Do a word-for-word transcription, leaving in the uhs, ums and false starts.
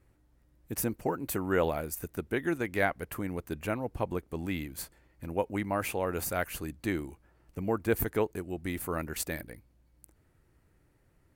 It's important to realize that the bigger the gap between what the general public believes and what we martial artists actually do, the more difficult it will be for understanding.